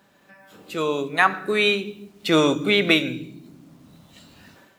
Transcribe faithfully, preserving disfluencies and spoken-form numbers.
trừ nham quy trừ quy bình